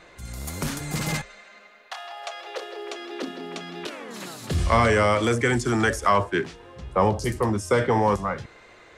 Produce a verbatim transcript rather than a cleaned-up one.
All right, y'all, let's get into the next outfit. I'm gonna pick from the second one right.